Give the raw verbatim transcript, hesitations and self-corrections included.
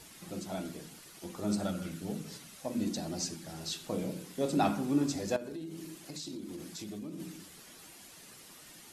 어떤 사람들, 뭐 그런 사람들도 포함되어 있지 않았을까 싶어요. 여하튼 앞부분은 제자들이 핵심이고요. 지금은